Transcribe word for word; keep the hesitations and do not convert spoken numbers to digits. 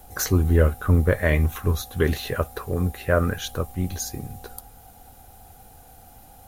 Wechselwirkung beeinflusst, welche Atomkerne stabil sind.